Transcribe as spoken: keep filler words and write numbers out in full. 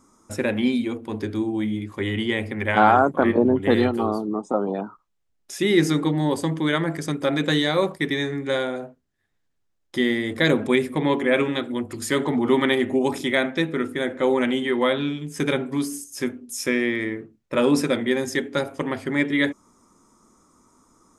hacer anillos, ponte tú, y joyería en general, Ah, eh, también en serio no, amuletos. no sabía. Sí, son como, son programas que son tan detallados que tienen la, que, claro, podéis como crear una construcción con volúmenes y cubos gigantes, pero al fin y al cabo un anillo igual se transluce, se, se traduce también en ciertas formas geométricas